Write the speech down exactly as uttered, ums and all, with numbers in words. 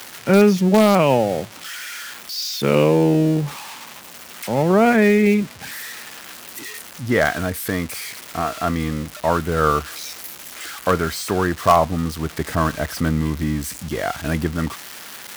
as well. So, all right. Yeah, and I think, uh, I mean, are there are there story problems with the current X-Men movies? Yeah, and I give them